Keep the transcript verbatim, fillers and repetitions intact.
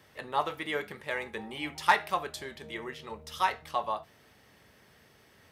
Another video comparing the new type cover two to the original type cover.